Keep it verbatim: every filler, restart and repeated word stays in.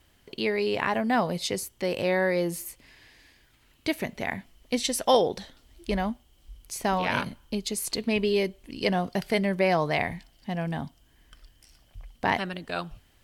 Erie, I don't know. It's just the air is different there. It's just old, you know? So yeah. it, it just maybe, a, you know, a thinner veil there. I don't know. But I'm going to go.